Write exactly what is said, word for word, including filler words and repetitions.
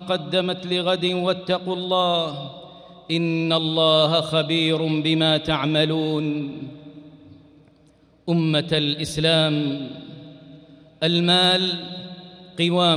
قدمت لغد واتقوا الله إن الله خبير بما تعملون. أمة الإسلام، المال قوام